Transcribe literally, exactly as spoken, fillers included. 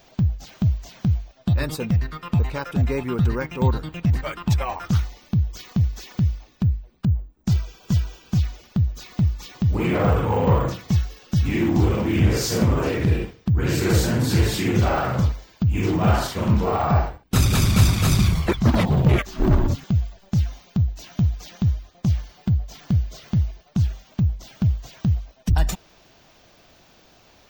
Ensign, the captain gave you a direct order. Good talk. We are the Horde. You will be assimilated. Resistance is futile. You must comply.